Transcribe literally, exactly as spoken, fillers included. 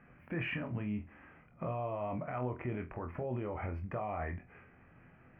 efficiently um, allocated portfolio has died.